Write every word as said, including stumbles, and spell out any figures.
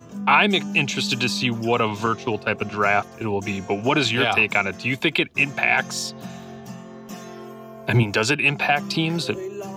I'm interested to see what a virtual type of draft it will be, but what is your yeah. take on it? Do you think it impacts, I mean, does it impact teams?